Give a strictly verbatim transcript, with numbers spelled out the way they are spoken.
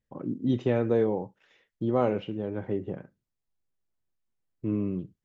啊，一天得有一半的时间是黑天。嗯。